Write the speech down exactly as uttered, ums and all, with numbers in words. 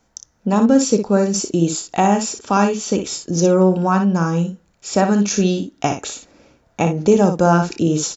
Number Sequence is S five six zero one nine seven three X and date of birth is